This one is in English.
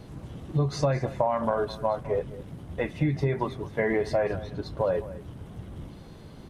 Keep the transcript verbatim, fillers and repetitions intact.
Looks like a farmer's market. A few tables with various items displayed.